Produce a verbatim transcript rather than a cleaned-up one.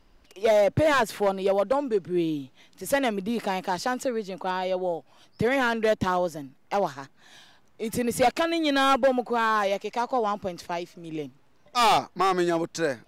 yeah payers for no ye wodon bebre te se na medi kan ka Ashanti region kwa ye wo three hundred thousand e wa ha iti ni se aka ni nyina bom kwa ye keka kwa one point five million ah ma me nya botre